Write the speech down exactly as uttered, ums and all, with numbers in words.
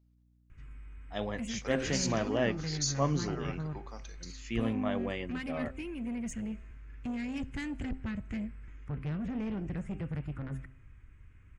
I went stretching my legs clumsily and feeling my way in the dark. Porque vamos a leer un trocito por aquí con los